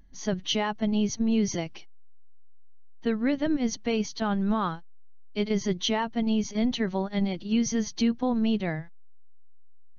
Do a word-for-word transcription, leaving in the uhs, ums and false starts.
of Japanese music. The rhythm is based on ma. It is a Japanese interval and it uses duple meter.